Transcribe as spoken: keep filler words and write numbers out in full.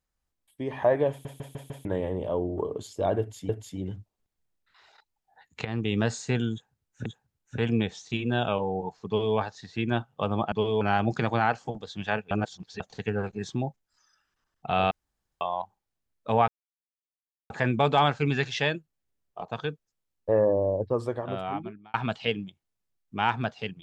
في حاجة في يعني أو استعادة سي- سينا. كان بيمثل في فيلم في سينا او في دور واحد في سينا. انا انا ممكن اكون عارفه بس مش عارف انا نفسه كده اسمه. هو كان برضه عمل فيلم زكي شان اعتقد. آه، أنت قصدك أحمد آه، حلمي؟ عمل مع احمد حلمي. مع احمد حلمي